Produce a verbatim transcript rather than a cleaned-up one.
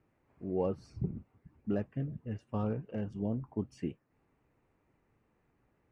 was blackened as far as one could see.